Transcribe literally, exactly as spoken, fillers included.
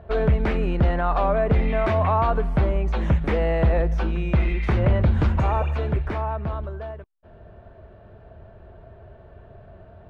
really mean, and I already know all the things they're teaching. Hopped in the car, mama let